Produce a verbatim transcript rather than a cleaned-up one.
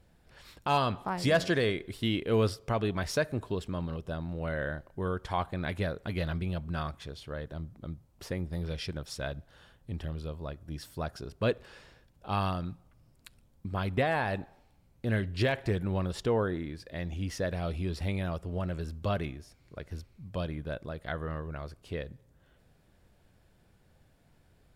Um, so yesterday, he it was probably my second coolest moment with them, where we're talking. Again, again, I'm being obnoxious, right? I'm I'm saying things I shouldn't have said in terms of like these flexes. But um, my dad interjected in one of the stories, and he said how he was hanging out with one of his buddies, like his buddy that like I remember when I was a kid.